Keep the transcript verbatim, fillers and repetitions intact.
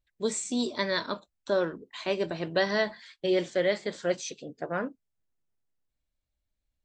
بصي انا اكتر حاجه بحبها هي الفراخ الفرايد تشيكن طبعا.